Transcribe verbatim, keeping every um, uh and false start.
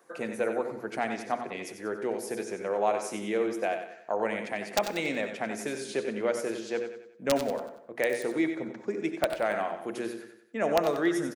that are working for Chinese companies. If you're a dual citizen, there are a lot of C E Os that are running a Chinese company and they have Chinese citizenship and U S citizenship. No more. Okay, so we've completely cut China off, which is, you know, one of the reasons